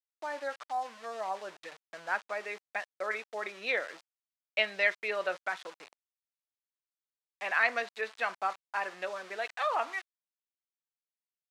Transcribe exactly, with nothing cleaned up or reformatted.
why they're called virologists, and that's why they've spent thirty, forty years in their field of specialty. And I must just jump up out of nowhere and be like, oh, I'm going to